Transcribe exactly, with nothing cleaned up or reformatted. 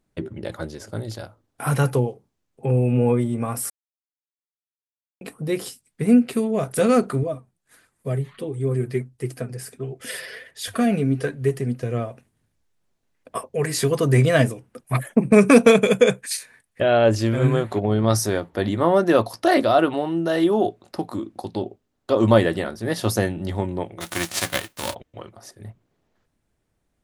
タイプみたいな感じですかね、じゃあ、だと思います。勉強でき、勉強は、座学は割と要領でできたんですけど、社会に見た、出てみたら、あ、俺仕事できないぞ。あ。いやー、自分もよく思いますよ。やっぱり今までは答えがある問題を解くことがうまいだけなんですよね。所詮、日本の学歴社会とは思いますよね。